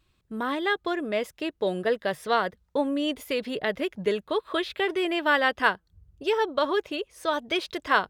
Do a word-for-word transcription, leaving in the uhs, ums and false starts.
Mylapore mess के पोंगल का स्वाद उम्मीद से भी अधिक दिल को खुश कर देने वाला था। यह बहुत ही स्वादिष्ट था।